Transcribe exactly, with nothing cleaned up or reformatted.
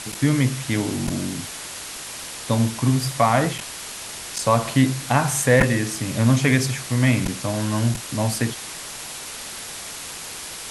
o filme que o Tom Cruise faz, só que a série, assim, eu não cheguei a assistir o filme ainda, então não, não sei.